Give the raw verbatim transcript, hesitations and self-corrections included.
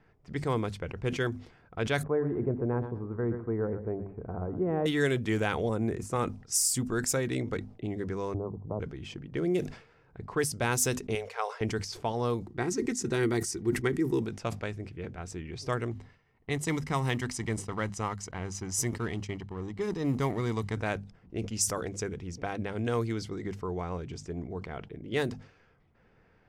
to become a much better pitcher. Uh, Jack Flaherty against the Nationals was very clear, I think. Uh, yeah, you're going to do that one. It's not super exciting, but you're going to be a little nervous about it, but you should be doing it. Uh, Chris Bassett and Kyle Hendricks follow. Bassett gets the Diamondbacks, which might be a little bit tough, but I think if you have Bassett, you just start him. And same with Kyle Hendricks against the Red Sox, as his sinker and changeup are really good, and don't really look at that Yankees start and say that he's bad now. No, he was really good for a while. It just didn't work out in the end.